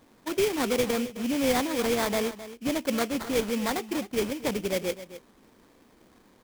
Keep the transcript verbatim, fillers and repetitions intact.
புதிய நபரிடம் இனிமையான உரையாடல் எனக்கு மகிழ்ச்சியையும் மன திருப்தியையும் தருகிறது.